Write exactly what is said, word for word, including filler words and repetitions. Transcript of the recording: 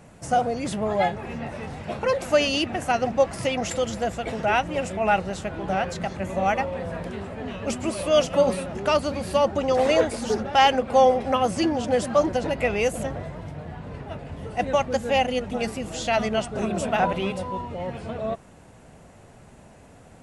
Em Lisboa. Pronto, foi aí, passado um pouco saímos todos da faculdade, viemos para o Largo das Faculdades, cá para fora. Os professores, com, por causa do sol, punham lenços de pano com nozinhos nas pontas na cabeça. A porta férrea tinha sido fechada e nós pedimos para abrir.